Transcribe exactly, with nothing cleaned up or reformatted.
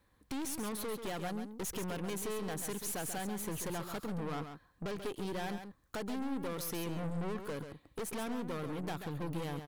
تیس نو سو اکیاون اس کے مرنے سے نہ صرف ساسانی سلسلہ ختم ہوا بلکہ ایران قدیمی دور سے منہ موڑ کر اسلامی دور میں داخل ہو گیا۔